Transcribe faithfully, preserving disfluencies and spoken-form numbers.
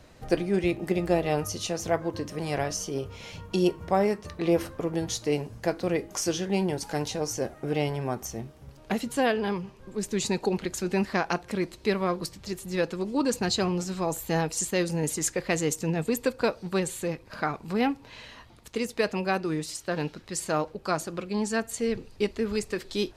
Юрий Григорян сейчас работает вне России, и поэт Лев Рубинштейн, который, к сожалению, скончался в реанимации. Официально выставочный комплекс ВДНХ открыт первого августа тысяча девятьсот тридцать девятого года. Сначала назывался Всесоюзная сельскохозяйственная выставка вэ эс ха вэ. В тысяча девятьсот тридцать пятом году Иосиф Сталин подписал указ об организации этой выставки.